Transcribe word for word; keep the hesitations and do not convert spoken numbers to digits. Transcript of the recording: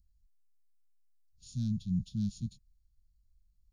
Phantom traffic.